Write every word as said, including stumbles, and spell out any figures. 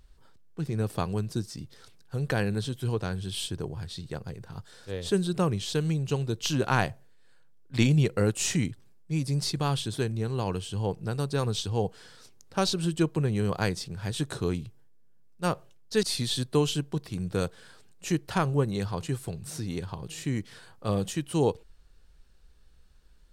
不停的反问自己。很感人的是，最后答案是是的，我还是一样爱他。甚至到你生命中的挚爱离你而去，你已经七八十岁年老的时候，难道这样的时候他是不是就不能拥有爱情？还是可以？那这其实都是不停的去探问也好，去讽刺也好，去呃去做